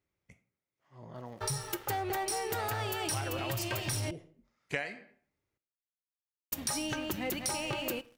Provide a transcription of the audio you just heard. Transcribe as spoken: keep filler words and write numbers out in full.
Oh, I don't. Okay.